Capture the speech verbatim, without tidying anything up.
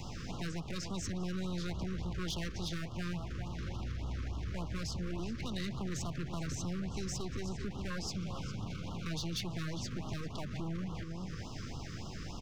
Mas na próxima semana já estamos com projetos já para o próximo Olímpia, né? Começar a preparação, e tenho certeza que o próximo a gente vai disputar o top um.